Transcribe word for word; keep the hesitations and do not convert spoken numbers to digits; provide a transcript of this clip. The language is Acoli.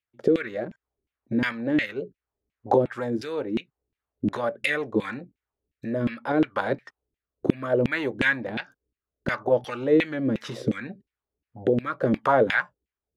Victoria, nam Nile, got Rwenzori, got Elgon, nam Albert, kumalo me Uganda, ka gwoko lee me Murchison, boma Kampala,